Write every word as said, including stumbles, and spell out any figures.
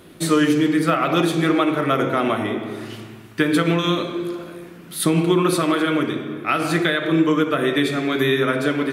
सहिष्णुतेचा आदर्श निर्माण करणारं काम आहे। त्यांच्यामुळं संपूर्ण समाजामध्ये आज जे काही आपण बघत आहे देशामध्ये राज्यामध्ये